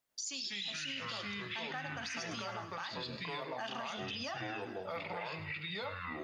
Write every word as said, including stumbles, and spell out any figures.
Si, així i tot, encara persistia l'empat, es resoldria